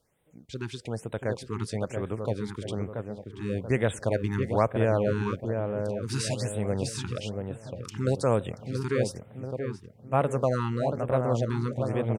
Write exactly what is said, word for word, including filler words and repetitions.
Przede wszystkim jest to taka eksploracyjna przygodówka, w związku z czym biegasz z karabinem w łapie, ale w zasadzie z niego nie strzelasz. No o co chodzi? Historia jest bardzo banalna, naprawdę można ją zamknąć w jednym